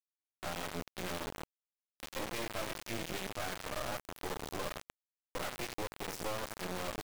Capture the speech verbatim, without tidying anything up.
Um, you know, and things like C J back, uh, what, what I think what is lost in uh,